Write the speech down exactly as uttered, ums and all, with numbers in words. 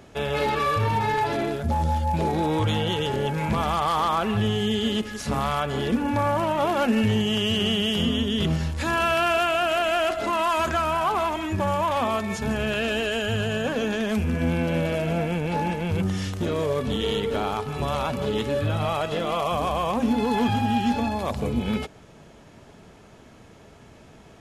물이 멀리 산이 멀리 해바람 반생 여기가 마닐라랴 여기가 홍